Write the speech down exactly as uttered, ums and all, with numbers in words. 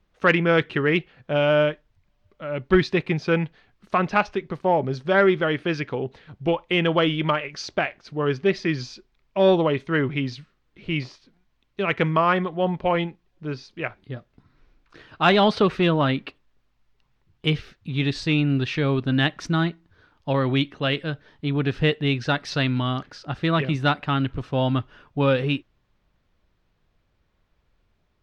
Freddie Mercury, uh, uh, Bruce Dickinson, fantastic performers, very, very physical, but in a way you might expect. Whereas this is all the way through. He's he's like a mime at one point. There's yeah, yeah. I also feel like if you'd have seen the show the next night or a week later, he would have hit the exact same marks. I feel like yeah. he's that kind of performer where he